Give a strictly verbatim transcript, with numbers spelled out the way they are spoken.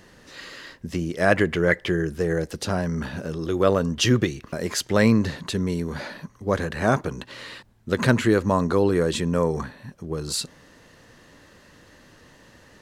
The A D R A director there at the time, Llewellyn Juby, explained to me what had happened. The country of Mongolia, as you know, was